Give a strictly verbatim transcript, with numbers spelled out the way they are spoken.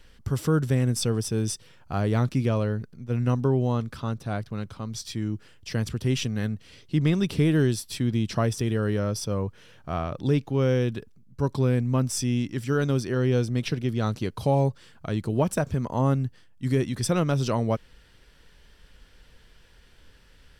Preferred Van and Services, uh, Yankee Geller, the number one contact when it comes to transportation. And he mainly caters to the tri-state area. So uh, Lakewood, Brooklyn, Muncie. If you're in those areas, make sure to give Yankee a call. Uh, you can WhatsApp him on, you get, you can send him a message on what.